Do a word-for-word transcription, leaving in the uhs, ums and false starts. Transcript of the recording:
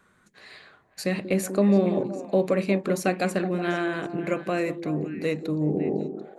O sea, es como o, por ejemplo, sacas alguna ropa de tu de tu